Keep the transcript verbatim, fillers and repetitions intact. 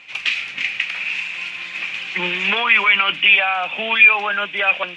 Muy buenos días, Julio. Buenos días, Juan